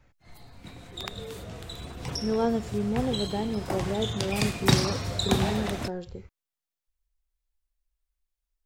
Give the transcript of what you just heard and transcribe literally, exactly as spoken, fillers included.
Милана Филимонова, Даня управляет Милана Филимонова каждый.